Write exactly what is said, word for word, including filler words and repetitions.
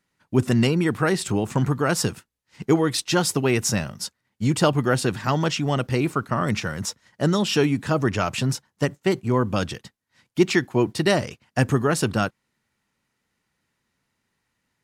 with the Name Your Price tool from Progressive. It works just the way it sounds. You tell Progressive how much you want to pay for car insurance, and they'll show you coverage options that fit your budget. Get your quote today at progressive dot com.